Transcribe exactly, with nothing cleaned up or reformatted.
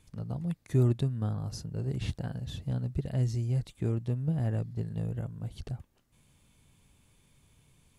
Amma gördüm mənasında da işlənir. Yəni bir əziyyət gördünmü ərəb dilini öyrənməkdə?